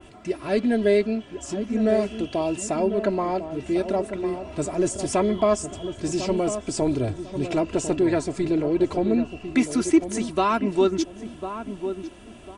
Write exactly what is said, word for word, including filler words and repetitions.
Die eigenen Wegen sind immer total sauber gemalt, mit Wert drauf gelegt, dass alles zusammenpasst. Das ist schon mal das Besondere. Und ich glaube, dass dadurch auch so viele Leute kommen. Bis zu siebzig Wagen wurden